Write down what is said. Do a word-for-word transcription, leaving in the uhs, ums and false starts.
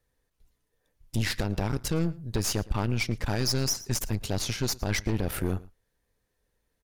Die Standarte des japanischen Kaisers ist ein klassisches Beispiel dafür.